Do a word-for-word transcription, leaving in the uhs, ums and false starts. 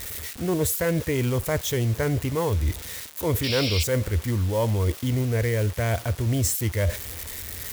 nonostante lo faccia in tanti modi, confinando sempre più l'uomo in una realtà atomistica.